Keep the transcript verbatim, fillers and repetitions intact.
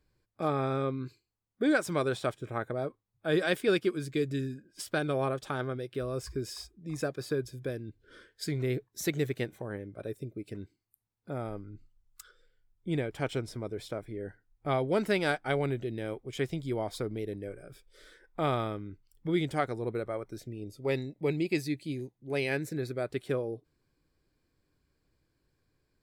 Um, we've got some other stuff to talk about. I, I feel like it was good to spend a lot of time on McGillis because these episodes have been significant for him, but I think we can, um, you know, touch on some other stuff here. Uh, one thing I, I wanted to note, which I think you also made a note of, um, but we can talk a little bit about what this means. When when Mikazuki lands and is about to kill